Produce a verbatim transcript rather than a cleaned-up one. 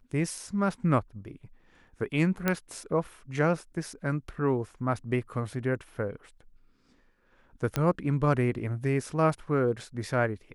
This must not be. The interests of justice and truth must be considered first. The thought embodied in these last words decided him.